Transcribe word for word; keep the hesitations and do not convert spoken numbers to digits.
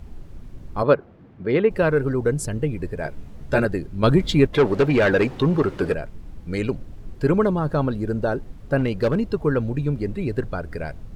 அவர் வேலைக்காரர்களுடன் சண்டையிடுகிறார், தனது மகிழ்ச்சியற்ற உதவியாளரை துன்புறுத்துகிறார், மேலும் திருமணமாகாமல் இருந்தால் தன்னை கவனித்துக் கொள்ள முடியும் என்று எதிர்பார்க்கிறார்.